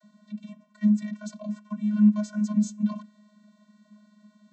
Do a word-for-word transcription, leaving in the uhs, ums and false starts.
Mit dem können Sie etwas aufpolieren, was ansonsten doch